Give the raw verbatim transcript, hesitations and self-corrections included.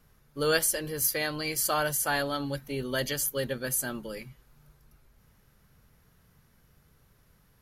Lewis and his family sought asylum with the Legislative Assembly.